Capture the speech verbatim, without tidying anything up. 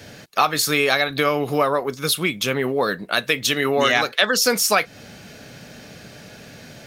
obviously, I got to do who I wrote with this week, Jimmy Ward. I think Jimmy Ward, yeah. look, ever since, like,